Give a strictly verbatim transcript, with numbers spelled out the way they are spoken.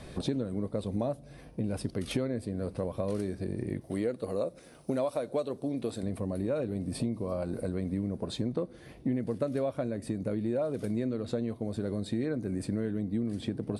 en algunos casos más, en las inspecciones y en los trabajadores eh, cubiertos, ¿verdad? Una baja de cuatro puntos en la informalidad, del veinticinco al, al veintiuno por ciento, y una importante baja en la accidentabilidad, dependiendo de los años como se la considera, entre el diecinueve y el veintiuno, un siete por ciento.